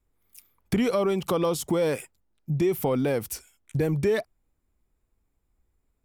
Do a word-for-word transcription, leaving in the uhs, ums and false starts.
three orange colour square dey for left dem dey